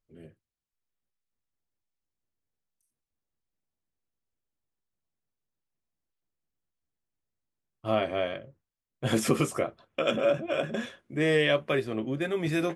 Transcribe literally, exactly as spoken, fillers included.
ね。はいはい。そうですか。で、やっぱりその腕の見せ所